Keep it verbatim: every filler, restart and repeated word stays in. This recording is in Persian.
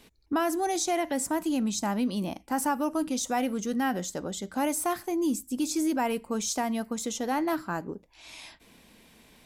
مضمون شعر قسمتی که میشنویم اینه: تصور کن کشوری وجود نداشته باشه. کار سخت نیست. دیگه چیزی برای کشتن یا کشته شدن نخواهد بود.